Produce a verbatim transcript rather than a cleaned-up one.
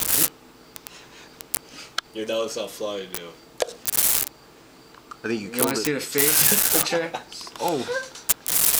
Yo, that was not flying, yo. I think you, you killed it. You want to see the face picture? Oh.